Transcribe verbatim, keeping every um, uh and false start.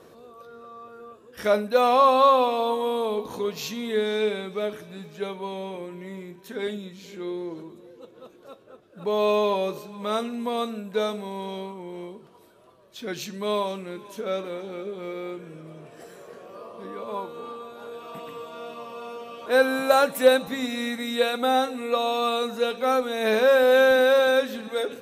خنده خوشی وقت جوانی طی شد، باز من ماندم و چشمان ترم. علت پیری من راز غم هجر